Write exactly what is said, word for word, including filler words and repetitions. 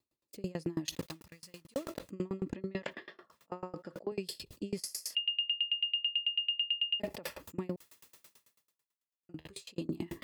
я знаю, что там произойдет, но, например, какой из этих моего допущения